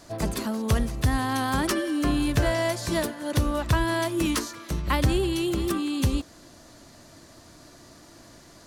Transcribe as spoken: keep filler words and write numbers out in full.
أتحول ثاني بشر وعايش عليه.